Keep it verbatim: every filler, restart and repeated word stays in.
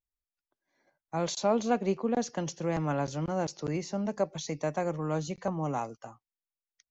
Els sòls agrícoles que ens trobem a la zona d'estudi són de capacitat agrològica molt alta.